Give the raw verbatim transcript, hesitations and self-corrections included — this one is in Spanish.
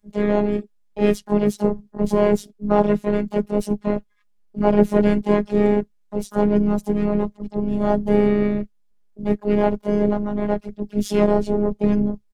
grave. Es por esto, o sea, es más referente a todo super, más referente a que pues tal vez no has tenido la oportunidad de, de cuidarte de la manera que tú quisieras, yo lo entiendo.